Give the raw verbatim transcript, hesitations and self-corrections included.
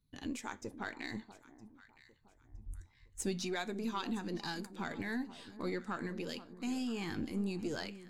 an attractive partner. So would you rather be hot and have an ugh partner, or your partner be like, bam, and you be like,